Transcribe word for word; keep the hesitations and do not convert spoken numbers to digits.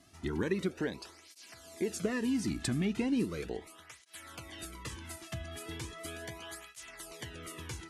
You're ready to print. It's that easy to make any label.